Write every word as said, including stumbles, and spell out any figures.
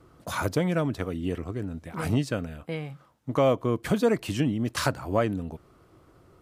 과정이라면 제가 이해를 하겠는데 네. 아니잖아요. 네. 그러니까 그 표절의 기준이 이미 다 나와 있는 거.